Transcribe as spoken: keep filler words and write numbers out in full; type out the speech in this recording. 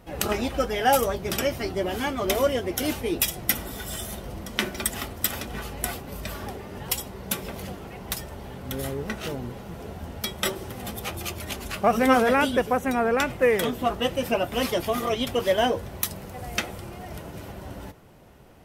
Rollitos de helado, hay de fresa, hay de banano, de Oreo, de crispy. Pasen son adelante, pequeños. pasen adelante. Son sorbetes a la plancha, son rollitos de helado.